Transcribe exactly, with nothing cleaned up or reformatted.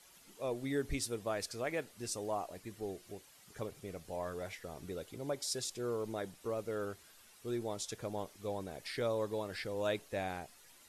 a weird piece of advice, because I get this a lot. Like, people will come up to me at a bar or restaurant and be like, you know, my sister or my brother really wants to come on, go on that show or go on a show like that.